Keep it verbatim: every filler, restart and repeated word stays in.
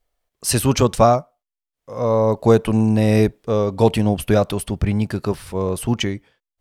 се случва това, а, което не е а, готино обстоятелство при никакъв а, случай,